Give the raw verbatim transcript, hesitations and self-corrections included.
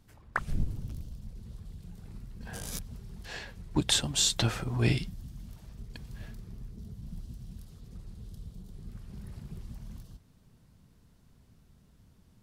Put some stuff away.